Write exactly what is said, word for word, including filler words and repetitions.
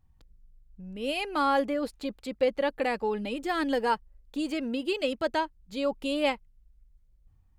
में माल दे उस चिपचिपे त्रक्कड़ै कोल नेईं जान लगा की जे मिगी नेईं पता जे ओह् केह् ऐ।